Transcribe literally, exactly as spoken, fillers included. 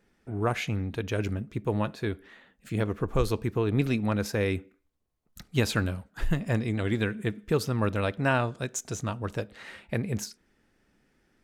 rushing to judgment. People want to, if you have a proposal, people immediately want to say yes or no. And, you know, it either it appeals to them or they're like, no, it's just not worth it. And it's